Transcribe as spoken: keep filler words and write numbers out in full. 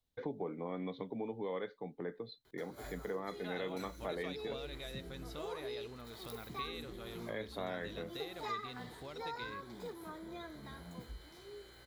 de fútbol, ¿no? No son como unos jugadores completos, digamos que siempre van a tener claro, algunas bueno, falencias. Hay jugadores que hay defensores, hay algunos que son arqueros, hay algunos Exacto. que son delanteros, que tienen un fuerte que